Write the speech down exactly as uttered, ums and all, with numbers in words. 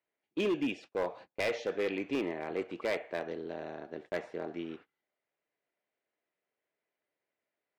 Il disco che esce per l'Itinera, l'etichetta del, del Festival di